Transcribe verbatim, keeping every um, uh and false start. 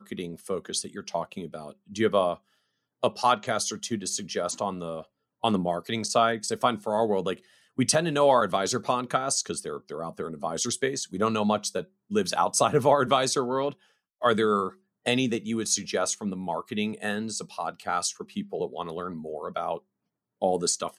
marketing focus that you're talking about, do you have a a podcast or two to suggest on the on the marketing side? Because I find for our world, like we tend to know our advisor podcasts because they're they're out there in advisor space. We don't know much that lives outside of our advisor world. Are there any that you would suggest from the marketing end as a podcast for people that want to learn more about all this stuff